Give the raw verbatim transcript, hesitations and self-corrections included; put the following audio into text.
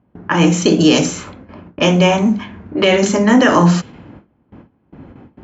I said yes. And then there is another offer